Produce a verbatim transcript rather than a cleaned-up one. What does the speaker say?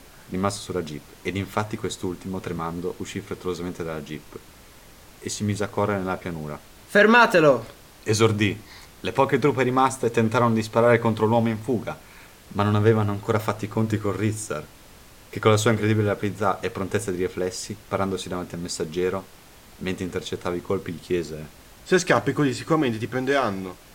rimasto sulla jeep, ed infatti quest'ultimo, tremando, uscì frettolosamente dalla jeep e si mise a correre nella pianura. «Fermatelo!» esordì. Le poche truppe rimaste tentarono di sparare contro l'uomo in fuga, ma non avevano ancora fatti i conti con Rizzar, che con la sua incredibile rapidità e prontezza di riflessi, parandosi davanti al messaggero, mentre intercettava i colpi, gli chiese: «Se scappi così sicuramente ti prenderanno».